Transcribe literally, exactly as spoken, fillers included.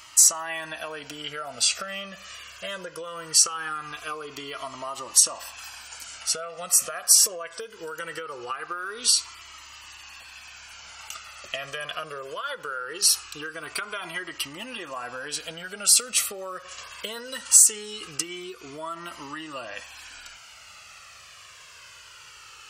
cyan L E D here on the screen and the glowing cyan L E D on the module itself. So once that's selected, we're going to go to Libraries, and then under Libraries, you're going to come down here to Community Libraries, and you're going to search for N C D one Relay.